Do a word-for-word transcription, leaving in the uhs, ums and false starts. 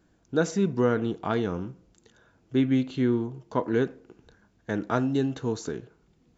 Nasi Briyani Ayam B B Q Cockle and Onion Thosai